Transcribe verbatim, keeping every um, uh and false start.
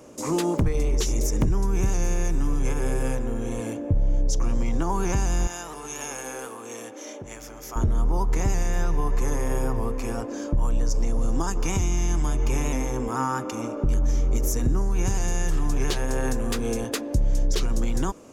Groupies, it's a new year, new year, new year. Screaming, oh yeah, oh yeah, oh yeah. If I'm fine, I will care, will care, will care. Always live with my game, my game, my game. Yeah. It's a new year, new year, new year. Screaming, oh.